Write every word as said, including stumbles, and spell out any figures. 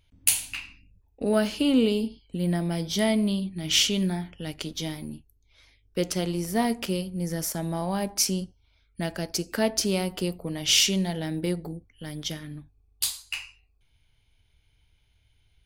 Ua hili lina majani na shina la kijani. Petali zake ni za samawati na katikati yake kuna shina la mbegu la njano.